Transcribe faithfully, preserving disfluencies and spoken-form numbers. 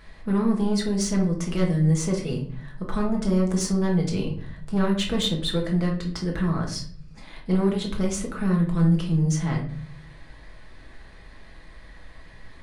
When all these were assembled together in the city, upon the day of the solemnity, the archbishops were conducted to the palace, in order to place the crown upon the king's head.